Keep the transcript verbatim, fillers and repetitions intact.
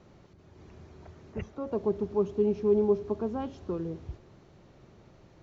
Ты что такой тупой, что ничего не можешь показать, что ли?